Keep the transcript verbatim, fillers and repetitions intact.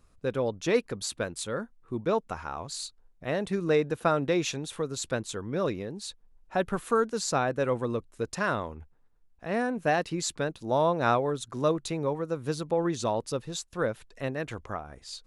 that old Jacob Spencer, who built the house, and who laid the foundations for the Spencer millions, had preferred the side that overlooked the town, and that he spent long hours gloating over the visible results of his thrift and enterprise.